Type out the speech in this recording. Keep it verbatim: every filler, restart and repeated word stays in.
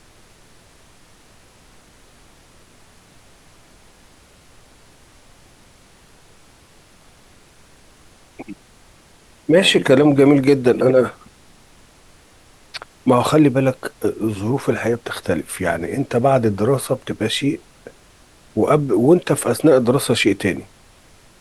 ماشي، كلام جميل جدا. انا ما هو خلي بالك، ظروف الحياة بتختلف. يعني انت بعد الدراسة بتبقى شيء، وأب وانت في اثناء الدراسة شيء تاني.